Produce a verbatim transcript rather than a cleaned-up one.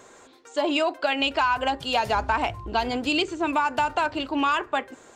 सहयोग करने का आग्रह किया जाता है। गंजम जिले से संवाददाता अखिल कुमार पटना।